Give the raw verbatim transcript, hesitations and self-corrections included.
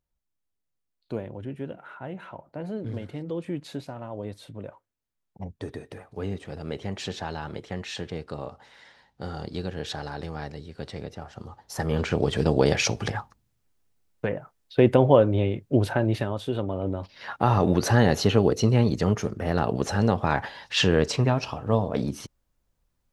对，我就觉得还好，但是每嗯。天都去吃沙拉，我也吃不了。嗯，对对对，我也觉得每天吃沙拉，每天吃这个，呃，一个是沙拉，另外的一个这个叫什么三明治，我觉得我也受不了。对呀，所以等会儿你午餐你想要吃什么了呢？啊。午餐呀，其实我今天已经准备了，午餐的话是青椒炒肉以及。